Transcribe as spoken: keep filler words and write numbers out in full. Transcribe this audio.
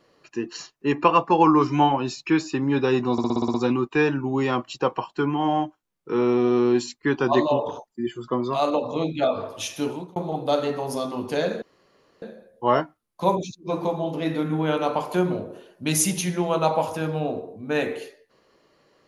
Écoutez, et par rapport au logement, est-ce que c'est mieux d'aller dans, dans un hôtel, louer un petit appartement? Euh, est-ce que tu as des conseils, Alors, des choses comme ça? alors regarde, je te recommande d'aller dans un hôtel, Ouais, comme je te recommanderais de louer un appartement. Mais si tu loues un appartement, mec,